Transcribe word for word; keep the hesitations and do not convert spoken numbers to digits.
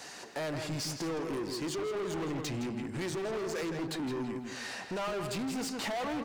And he still is. He's always willing to heal you. He's always able to heal you. Now, if Jesus carried